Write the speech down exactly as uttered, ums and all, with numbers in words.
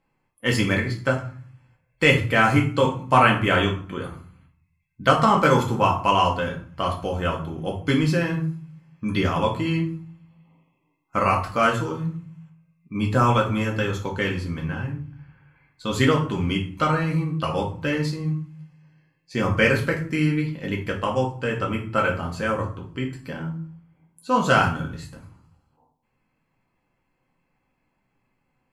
Esimerkiksi, että tehkää hitto parempia juttuja. Dataan perustuva palaute taas pohjautuu oppimiseen, dialogiin, ratkaisuihin. Mitä olet mieltä, jos kokeilisimme näin? Se on sidottu mittareihin, tavoitteisiin. Siinä on perspektiivi, eli tavoitteita, mittareita on seurattu pitkään. Se on säännöllistä.